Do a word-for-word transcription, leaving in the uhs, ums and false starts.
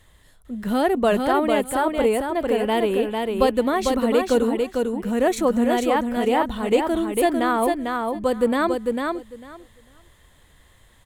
घर बळकावण्याचा प्रयत्न करणारे बदमाश भाडेकरू घरं शोधणाऱ्या खऱ्या भाडेकरूंचं नाव बदनाम बदनाम